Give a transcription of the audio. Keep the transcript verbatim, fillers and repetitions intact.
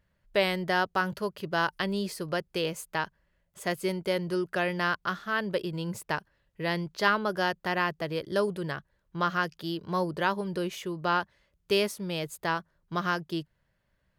spend ꯄꯥꯡꯊꯣꯛꯈꯤꯕ ꯑꯅꯤꯁꯨꯕ ꯇꯦꯁꯠꯇ ꯁꯆꯤꯟ ꯇꯦꯟꯗꯨꯜꯀꯔꯅ ꯑꯍꯥꯟꯕ ꯏꯅꯤꯡꯁꯇ ꯔꯟ ꯆꯥꯝꯃꯒ ꯇꯔꯥꯇꯔꯦꯠ ꯂꯧꯗꯨꯅ ꯃꯍꯥꯛꯀꯤ ꯃꯧꯗ꯭ꯔꯥꯍꯨꯝꯗꯣꯢ ꯁꯨꯕ ꯇꯦꯁꯠ ꯃꯦꯆꯇ ꯃꯍꯥꯛꯀꯤ